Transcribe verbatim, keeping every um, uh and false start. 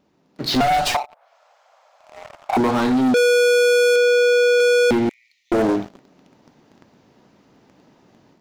Kulohani